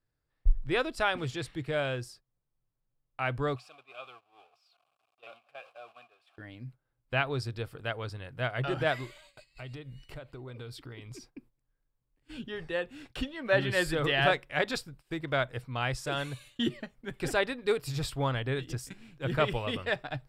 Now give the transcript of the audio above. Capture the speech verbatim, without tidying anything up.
The other time was just because I broke some of the other rules. Yeah, you cut a window screen. That was a different. That wasn't it. That I did uh. that. I did cut the window screens. You're dead. Can you imagine You're as so, a dad? Like, I just think about if my son, because yeah. I didn't do it to just one. I did it to a couple of them. Yeah.